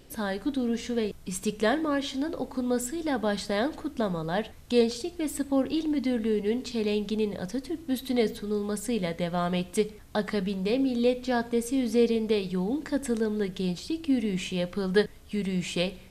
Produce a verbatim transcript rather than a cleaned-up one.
saygı duruşu ve İstiklal Marşı'nın okunmasıyla başlayan kutlamalar, Gençlik ve Spor İl Müdürlüğü'nün çelenginin Atatürk büstüne sunulmasıyla devam etti. Akabinde Millet Caddesi üzerinde yoğun katılımlı gençlik yürüyüşü yapıldı. Yürüyüşe